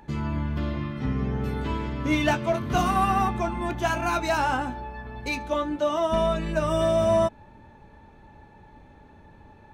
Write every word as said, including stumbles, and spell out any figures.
y la cortó con mucha rabia y con dolor.